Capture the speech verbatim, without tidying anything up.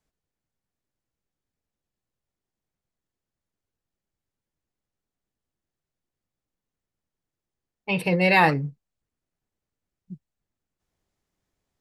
En general.